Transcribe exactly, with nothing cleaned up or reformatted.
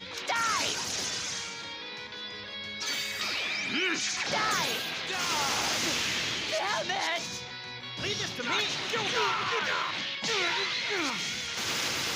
Die! Die! Damn it! Leave this to me!